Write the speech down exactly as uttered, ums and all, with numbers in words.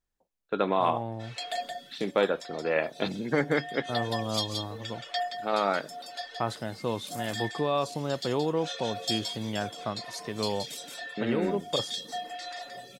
ただまあ、あ心配だったので。なるほど、なるほど、なるほど。はい。確かにそうですね。僕はそのやっぱヨーロッパを中心にやってたんですけど、うん、ヨーロッパ